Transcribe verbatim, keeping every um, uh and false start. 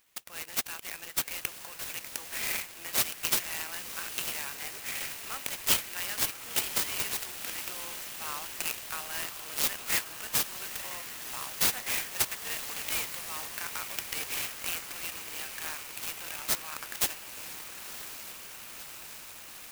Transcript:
Spojené státy americké do konfliktu mezi Izraelem a Íránem. Mám teď na jazyku říci, že vstoupili do války, ale lze už vůbec mluvit o válce, respektive od kdy je to válka a od kdy je to jenom nějaká jednorázová akce?